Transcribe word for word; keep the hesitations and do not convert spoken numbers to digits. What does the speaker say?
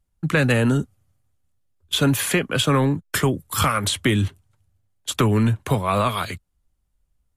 blandt andet sådan fem af sådan nogle klokranspil stående på rad og række.